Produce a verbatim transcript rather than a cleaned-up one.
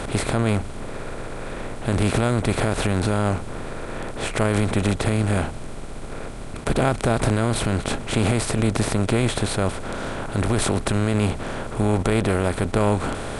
He's coming. And he clung to Catherine's arm, striving to detain her. But at that announcement, she hastily disengaged herself and whistled to Minnie, who obeyed her like a dog.